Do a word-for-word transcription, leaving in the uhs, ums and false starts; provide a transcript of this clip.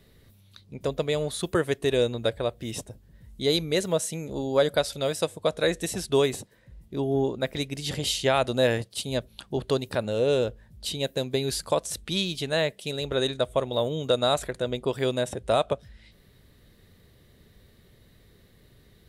Então também é um super veterano daquela pista. E aí mesmo assim o Hélio Castroneves só ficou atrás desses dois. O, naquele grid recheado, né? Tinha o Tony Kanaan, tinha também o Scott Speed, né? Quem lembra dele da Fórmula um, da NASCAR, também correu nessa etapa.